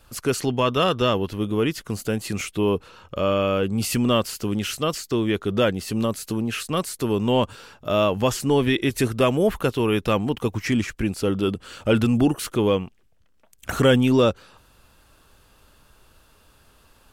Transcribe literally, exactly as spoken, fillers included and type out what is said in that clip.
Слобода, да, вот вы говорите, Константин, что э, не семнадцатого, не шестнадцатого века, да, не семнадцатого, не шестнадцатого, но э, в основе этих домов, которые там, вот как училище принца Альден, Альденбургского, хранило